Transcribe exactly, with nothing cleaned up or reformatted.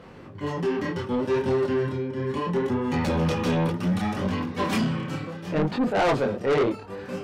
In two thousand eight,